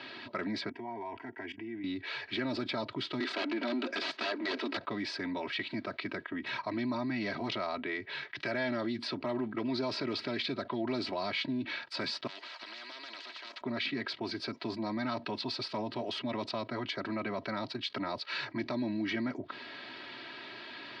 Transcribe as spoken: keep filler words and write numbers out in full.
První světová válka, každý ví, že na začátku stojí Ferdinand Ester, je to takový symbol, všichni taky takový. A my máme jeho řády, které navíc opravdu do muzea se dostali ještě takovouhle zvláštní cestou. A my je máme na začátku naší expozice, to znamená to, co se stalo toho dvacátého osmého června devatenáct set čtrnáct. My tam můžeme ukázat